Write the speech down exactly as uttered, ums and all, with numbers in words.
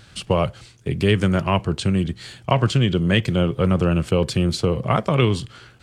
spot. It gave them that opportunity opportunity to make an, another N F L team. So I thought it was